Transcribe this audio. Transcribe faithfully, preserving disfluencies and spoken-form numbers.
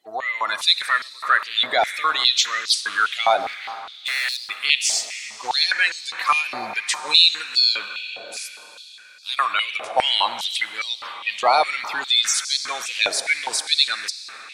row, and I think if I remember correctly, you got thirty inch rows for your cotton. And it's grabbing the cotton between the, I don't know, the prongs, if you will, and driving them through these spindles that have spindles spinning on the